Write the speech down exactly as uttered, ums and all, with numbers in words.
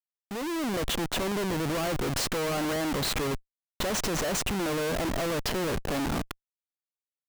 Minnie and Mitch returned into the dry goods store on Randall Street, just as Esther Miller and Ella Taylor came out.